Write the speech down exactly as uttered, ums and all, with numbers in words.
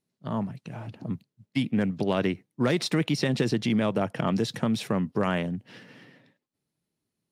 Oh my God, I'm beaten and bloody. Writes to Ricky Sanchez at gmail dot com. This comes from Brian.